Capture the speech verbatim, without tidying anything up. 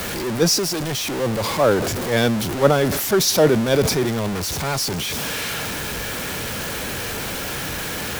This is an issue of the heart, and when I first started meditating on this passage,